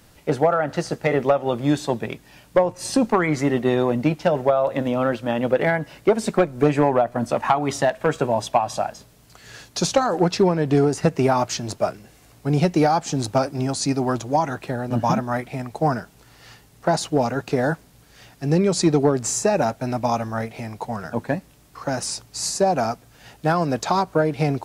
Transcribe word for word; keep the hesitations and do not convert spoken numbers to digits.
is what our anticipated level of use will be. Both super easy to do and detailed well in the owner's manual. But Aaron, give us a quick visual reference of how we set, first of all, spa size. To start, what you want to do is hit the options button. When you hit the options button, you'll see the words water care in the mm-hmm. bottom right-hand corner. Press water care, and then you'll see the word setup in the bottom right-hand corner. Okay. Press setup. Now in the top right-hand